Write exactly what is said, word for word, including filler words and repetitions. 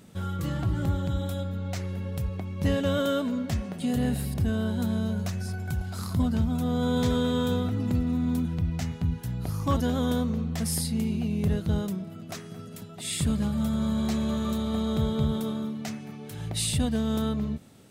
دلم دلم گرفته از خودم، خودم اسیر غم شدم شدم